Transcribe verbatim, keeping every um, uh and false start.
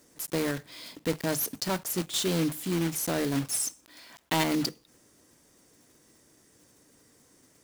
there because toxic shame fuels silence. And